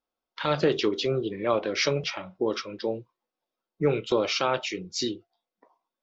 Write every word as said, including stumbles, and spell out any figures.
它在酒精饮料的生产过程中用作杀菌剂。